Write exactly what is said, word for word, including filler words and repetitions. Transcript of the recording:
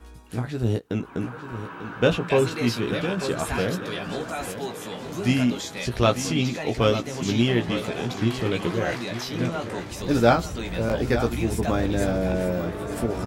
Daar zit een, een, een best wel positieve intentie achter, die zich laat zien op een manier die voor ons niet zo lekker werkt. Ja. Inderdaad, uh, ik heb dat bijvoorbeeld op mijn uh, vorige